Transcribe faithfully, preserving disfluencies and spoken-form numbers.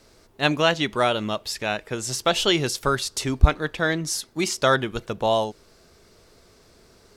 I'm glad you brought him up, Scott, because especially his first two punt returns, we started with the ball